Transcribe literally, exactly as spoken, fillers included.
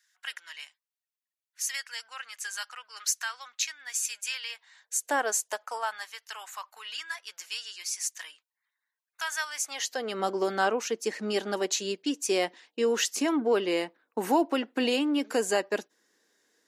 Прыгнули. В светлой горнице за круглым столом чинно сидели староста клана ветров Акулина и две ее сестры. Казалось, ничто не могло нарушить их мирного чаепития, и уж тем более вопль пленника заперт.